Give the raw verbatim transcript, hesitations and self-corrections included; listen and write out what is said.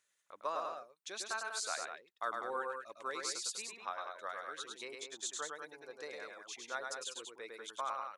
Above, just out of sight, are moored a brace of steam pilot drivers engaged in strengthening the dam which unites us with Baker's Bottom.